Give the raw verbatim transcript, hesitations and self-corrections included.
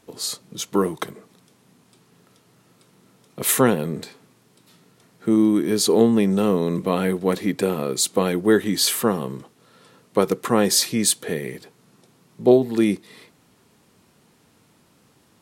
is broken. A friend who is only known by what he does, by where he's from, by the price he's paid, boldly